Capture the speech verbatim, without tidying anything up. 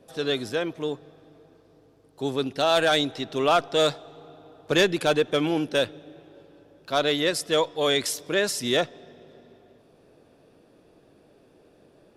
De exemplu, cuvântarea intitulată Predica de pe munte, care este o expresie